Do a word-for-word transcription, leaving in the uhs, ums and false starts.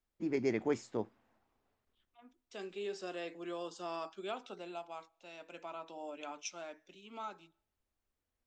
di vedere questo. Sì, anche io sarei curiosa più che altro della parte preparatoria, cioè prima di